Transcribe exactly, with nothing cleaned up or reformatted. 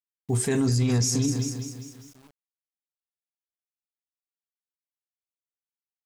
O fenozinho assim.